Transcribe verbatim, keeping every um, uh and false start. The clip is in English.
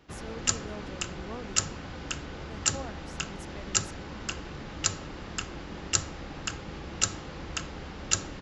so bewildered and worried that Horace had spit in his